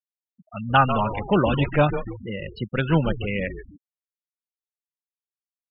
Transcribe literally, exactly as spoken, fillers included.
andando anche con logica, eh, si presume che